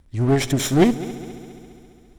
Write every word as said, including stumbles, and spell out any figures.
You wish to sleep?